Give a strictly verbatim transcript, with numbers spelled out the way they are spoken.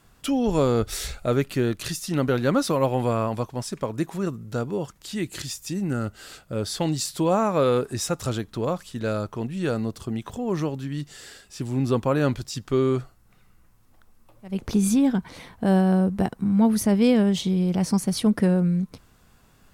tour euh, avec euh, Christine Lambert-Liamas. Alors on va, on va commencer par découvrir d'abord qui est Christine, euh, son histoire euh, et sa trajectoire qui l'a conduit à notre micro aujourd'hui. Si vous nous en parlez un petit peu. Avec plaisir. Euh, bah, moi, vous savez, euh, j'ai la sensation que